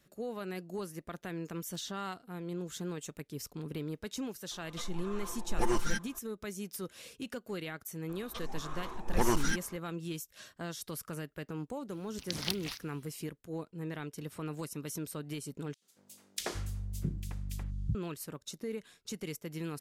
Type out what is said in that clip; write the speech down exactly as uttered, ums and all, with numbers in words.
опубликованной Госдепартаментом США минувшей ночью по киевскому времени. Почему в США решили именно сейчас подтвердить свою позицию и какой реакции на нее стоит ожидать от России? Если вам есть что сказать по этому поводу, можете звонить к нам в эфир по номерам телефона восемь восемьсот десять ноль ноль сорок четыре четыреста девяносто